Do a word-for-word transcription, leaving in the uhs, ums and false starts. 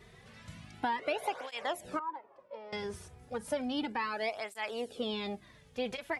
But basically, this product is, what's so neat about it is that you can do different